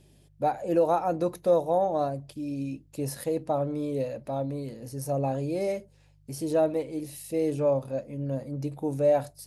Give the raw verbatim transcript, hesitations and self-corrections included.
Bah, il aura un doctorant euh, qui, qui serait parmi, euh, parmi ses salariés. Et si jamais il fait genre une, une découverte